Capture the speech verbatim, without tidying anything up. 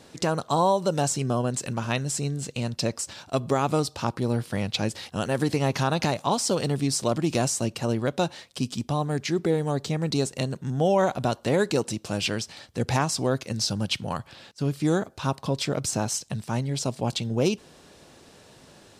down all the messy moments and behind-the-scenes antics of Bravo's popular franchise. And on Everything Iconic, I also interview celebrity guests like Kelly Ripa, Keke Palmer, Drew Barrymore, Cameron Diaz, and more about their guilty pleasures, their past work, and so much more. So if you're pop culture obsessed and find yourself watching way